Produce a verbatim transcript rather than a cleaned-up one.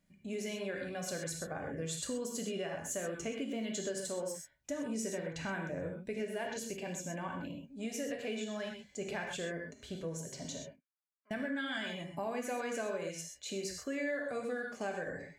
using your email service provider. There's tools to do that. So take advantage of those tools. Don't use it every time, though, because that just becomes monotony. Use it occasionally to capture people's attention. Number nine, always, always, always choose clear over clever.